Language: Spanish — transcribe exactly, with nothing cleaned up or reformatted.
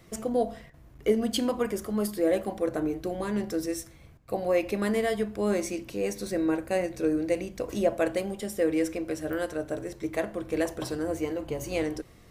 Es como, es muy chimba porque es como estudiar el comportamiento humano, entonces como de qué manera yo puedo decir que esto se enmarca dentro de un delito, y aparte hay muchas teorías que empezaron a tratar de explicar por qué las personas hacían lo que hacían. Entonces,